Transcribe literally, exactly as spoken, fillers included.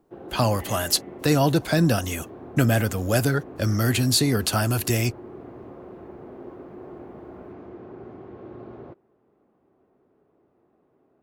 Power plants, they all depend on you. No matter the weather, emergency, or time of day,